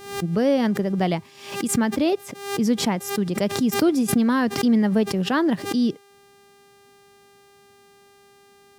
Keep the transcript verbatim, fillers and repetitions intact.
Бэнк и так далее. И смотреть, изучать студии, какие студии снимают именно в этих жанрах и